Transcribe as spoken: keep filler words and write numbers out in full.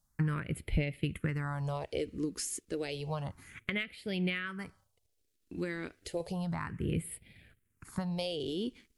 or not it's perfect, whether or not it looks the way you want it. And actually, now that we're talking about this, for me,